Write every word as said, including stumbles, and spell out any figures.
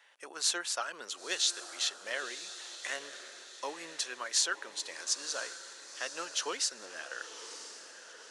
It was Sir Simon's wish that we should marry, and owing to my circumstances, I had no choice in the matter.